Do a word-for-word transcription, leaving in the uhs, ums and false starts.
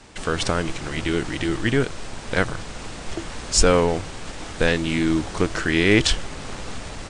First time you can redo it, redo it, redo it, whatever. So then you click create,